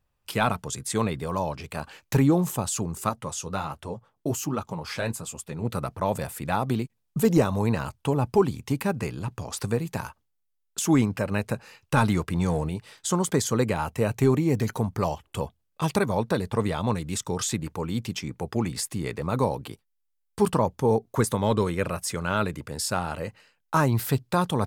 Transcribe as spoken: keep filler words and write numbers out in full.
chiara posizione ideologica trionfa su un fatto assodato o sulla conoscenza sostenuta da prove affidabili, vediamo in atto la politica della post-verità. Su Internet tali opinioni sono spesso legate a teorie del complotto, altre volte le troviamo nei discorsi di politici populisti e demagoghi. Purtroppo questo modo irrazionale di pensare ha infettato la